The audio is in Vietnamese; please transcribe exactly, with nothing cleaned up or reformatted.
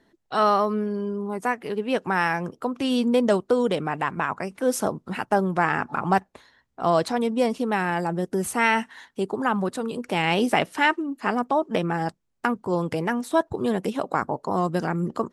Ờ, ngoài ra cái, cái việc mà công ty nên đầu tư để mà đảm bảo cái cơ sở hạ tầng và bảo mật ờ, cho nhân viên khi mà làm việc từ xa thì cũng là một trong những cái giải pháp khá là tốt để mà tăng cường cái năng suất cũng như là cái hiệu quả của co- việc làm công